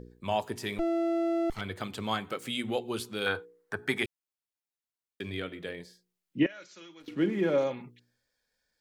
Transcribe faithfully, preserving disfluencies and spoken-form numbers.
marketing kind of come to mind. But for you, what was the, the biggest in the early days? Yeah, so it was really um,